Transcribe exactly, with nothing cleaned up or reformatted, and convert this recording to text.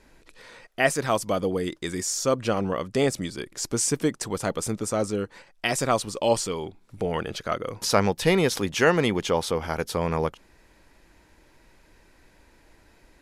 Acid house, by the way, is a subgenre of dance music specific to a type of synthesizer. Acid house was also born in Chicago. Simultaneously, Germany, which also had its own electronic